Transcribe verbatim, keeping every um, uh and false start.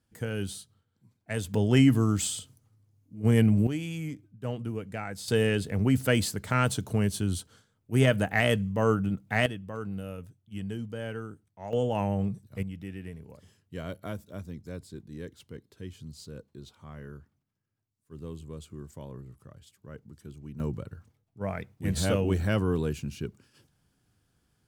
because as believers, when we don't do what God says and we face the consequences, we have the added burden, added burden of you knew better all along and you did it anyway. Yeah, I, I think that's it. The expectation set is higher for those of us who are followers of Christ, right? Because we know better. Right. We and have, so we have a relationship.